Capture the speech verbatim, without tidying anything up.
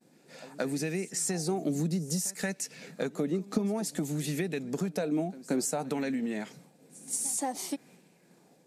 Vous avez seize ans, on vous dit discrète, euh, Colline. Comment est-ce que vous vivez d'être brutalement comme ça dans la lumière ? Ça fait